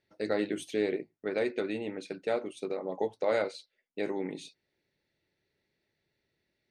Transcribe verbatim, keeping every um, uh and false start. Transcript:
ega illustreeri, vaid aitavad inimesel teadvustada oma kohta ajas ja ruumis.